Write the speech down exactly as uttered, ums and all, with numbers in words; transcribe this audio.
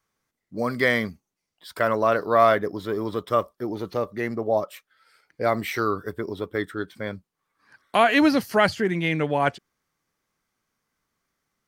One game. Just kind of let it ride. It was a, it was a tough it was a tough game to watch. I'm sure if it was a Patriots fan. Uh, it was a frustrating game to watch.